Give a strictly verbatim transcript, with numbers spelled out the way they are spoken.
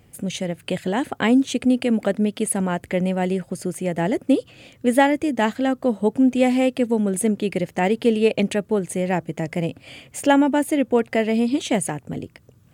मुशर्रफ के खिलाफ आइन शिकनी के मुकदमे की समाअत करने वाली खुसूसी अदालत ने वजारत दाखिला को हुक्म दिया है कि वो मुलजिम की गिरफ्तारी के लिए इंटरपोल से राबिता करें। इस्लामाबाद से रिपोर्ट कर रहे हैं शहजाद मलिक।